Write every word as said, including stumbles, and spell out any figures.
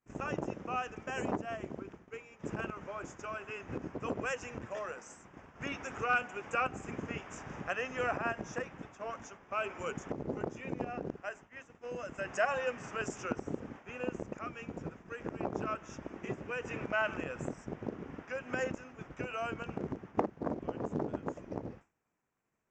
Excited by the merry day, with ringing tenor voice join in the wedding chorus. Beat the ground with dancing feet, and in your hand shake the torch of pine wood. Virginia, as beautiful as a Dalium's mistress, Venus coming to the Phrygian judge his wedding manliest. Good maiden with good omen,